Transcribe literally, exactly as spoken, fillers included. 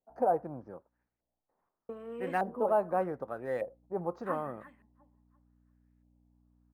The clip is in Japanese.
から空いてるんですよ。で、えー、なんとかがゆとかで、で、もちろん、